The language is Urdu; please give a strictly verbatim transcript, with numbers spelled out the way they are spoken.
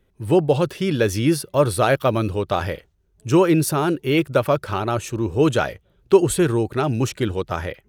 وہ بہت ہی لذیذ اور ذائقہ مند ہوتا ہے۔ جو انسان ایک دفعہ کھانا شروع ہو جائے تو اسے روکنا مشکل ہوتا ہے۔